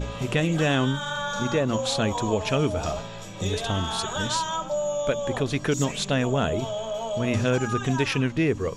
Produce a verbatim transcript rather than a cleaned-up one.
He came down, we dare not say to watch over her in this time of sickness, but because he could not stay away when he heard of the condition of Deerbrook.